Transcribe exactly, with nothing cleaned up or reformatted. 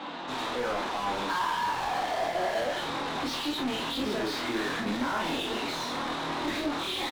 Uh, excuse me, he's a... Nice.